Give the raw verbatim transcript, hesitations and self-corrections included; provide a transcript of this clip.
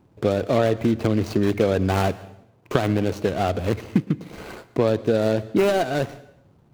but R I P Tony Sirico and not Prime Minister Abe. But uh, yeah,